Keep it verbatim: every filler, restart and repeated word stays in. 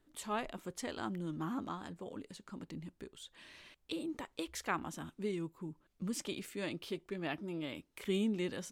tøj og fortæller om noget meget, meget alvorligt, og så kommer den her bøvs. En, der ikke skammer sig, vil jo kunne måske fyre en kæk bemærkning af, grine lidt og